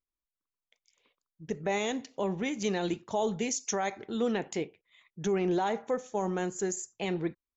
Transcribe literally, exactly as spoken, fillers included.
The band originally called this track "Lunatic" during live performances and recordings.